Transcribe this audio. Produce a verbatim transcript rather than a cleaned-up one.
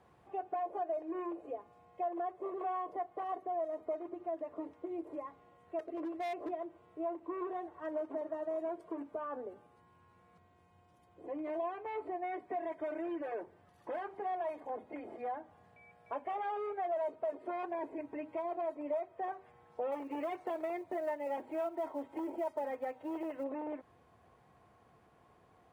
¿Qué pasa? Denuncia que el machismo hace parte de las políticas de justicia que privilegian y encubren a los verdaderos culpables. Señalamos en este recorrido contra la injusticia a cada una de las personas implicadas directa o indirectamente en la negación de justicia para Yaquiri Rubí.